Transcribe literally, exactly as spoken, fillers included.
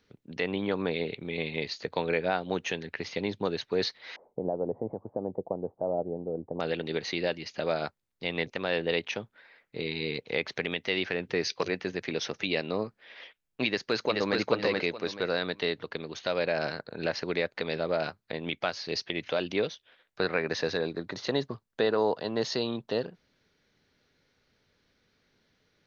de niño me, me este, congregaba mucho en el cristianismo. Después, en la adolescencia, justamente cuando estaba viendo el tema de la universidad y estaba en el tema del derecho, eh, experimenté diferentes corrientes de filosofía, ¿no? Y después Y cuando me di después cuenta cuando de me que pues verdaderamente lo que me gustaba era la seguridad que me daba en mi paz espiritual Dios, pues regresé a ser el del cristianismo. Pero en ese inter